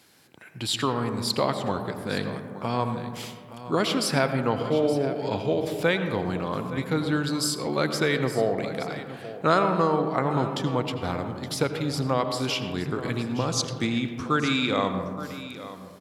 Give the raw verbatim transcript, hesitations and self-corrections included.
destroying the stock market thing. Um, Russia's having a whole a whole thing going on because there's this Alexei Navalny guy, and I don't know I don't know too much about him except he's an opposition leader and he must be pretty um,